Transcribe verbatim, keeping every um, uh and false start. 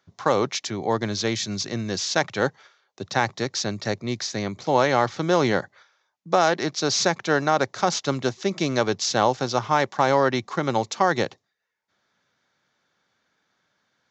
approach to organizations in this sector. The tactics and techniques they employ are familiar. But it's a sector not accustomed to thinking of itself as a high-priority criminal target.